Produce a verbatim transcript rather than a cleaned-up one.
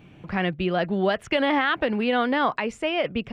kind of be like, what's going to happen? We don't know. I say it because